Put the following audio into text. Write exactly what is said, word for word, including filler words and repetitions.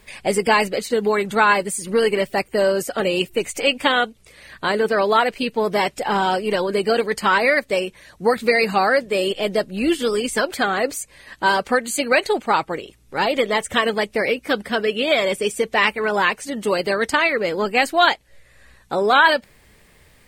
As the guys mentioned in the morning drive, this is really going to affect those on a fixed income. I know there are a lot of people that, uh, you know, when they go to retire, if they worked very hard, they end up usually sometimes uh, purchasing rental property, right? And that's kind of like their income coming in as they sit back and relax and enjoy their retirement. Well, guess what? A lot of